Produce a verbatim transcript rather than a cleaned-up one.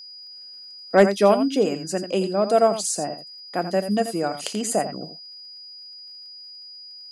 Roedd John James yn aelod o'r orsedd gan ddefnyddio'r llysenw.